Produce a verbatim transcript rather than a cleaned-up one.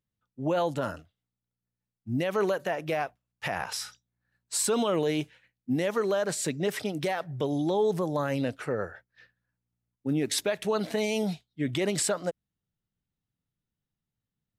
well done. Never let that gap pass. Similarly, never let a significant gap below the line occur. When you expect one thing, you're getting something that